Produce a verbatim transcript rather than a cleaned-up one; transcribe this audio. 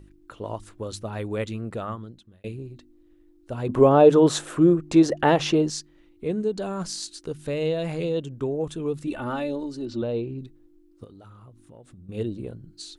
cloth was thy wedding garment made. Thy bridal's fruit is ashes, in the dust the fair-haired daughter of the isles is laid, the love of millions.